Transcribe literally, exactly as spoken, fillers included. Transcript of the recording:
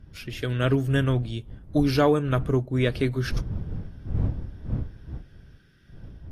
Przy się na równe nogi, ujrzałem na progu jakiegoś